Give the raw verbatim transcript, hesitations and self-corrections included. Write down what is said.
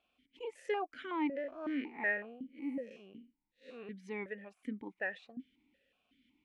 He's so kind of man, isn't he? She observed in her simple fashion.